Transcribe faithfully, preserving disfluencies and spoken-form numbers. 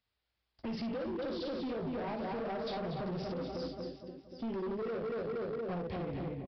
Is he then just to feel bad for us from his mistakes? He will our pain.